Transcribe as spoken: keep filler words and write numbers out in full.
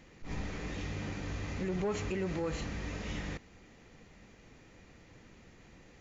любовь и любовь